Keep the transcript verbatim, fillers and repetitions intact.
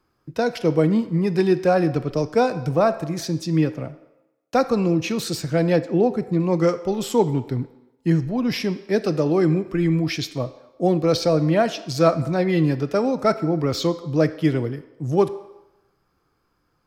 так, чтобы они не долетали до потолка два-три сантиметра. Так он научился сохранять локоть немного полусогнутым, и в будущем это дало ему преимущество. Он бросал мяч за мгновение до того, как его бросок блокировали. Вот